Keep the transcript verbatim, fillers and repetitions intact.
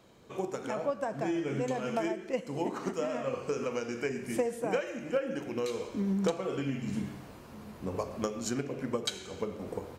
Kotaka Kotaka de la bimarate to kota la vanité c'est ça gagne gagne de kono campagne deux mille dix-huit non je n'ai pas pu battre campagne pourquoi